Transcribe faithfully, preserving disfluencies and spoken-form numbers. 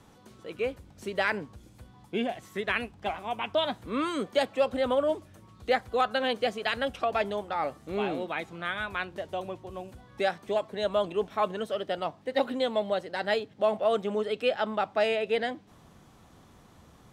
Gì kia? Zidane. Zidane cả có bán tốt à? Ừ, tiếc chuột kia món đúng. Tiếc quạt đang hành tiếc Zidane đang cho bài nôm đào. Bài ô bài sầm nắng bàn tiếc tông mười phụ nông. Tiếc chuột kia mong cái đúng phong thì nó sôi được tiền nào. Tiếc cho kia mong mùa Zidane hay bong ôn chỉ mua gì kia Mbappé cái kia nắng.